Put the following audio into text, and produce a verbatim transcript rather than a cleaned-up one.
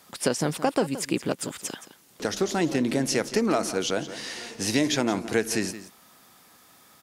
sukcesem w katowickiej placówce. Ta sztuczna inteligencja w tym laserze zwiększa nam precyzję